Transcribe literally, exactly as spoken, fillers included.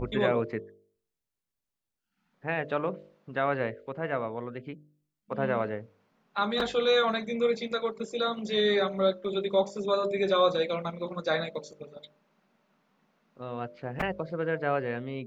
কি ঘুরতে বলো? যাওয়া উচিত। হ্যাঁ, চলো, যাওয়া যায়। কোথায় যাবা বলো দেখি, কোথায় উম, যাওয়া যায়? আমি আসলে অনেকদিন ধরে চিন্তা করতেছিলাম যে আমরা একটু যদি কক্সবাজার দিকে যাওয়া যায়, কারণ আমি কখনো যাই নাই কক্সবাজার। ও আচ্ছা, হ্যাঁ, কক্সবাজার যাওয়া যায়। আমি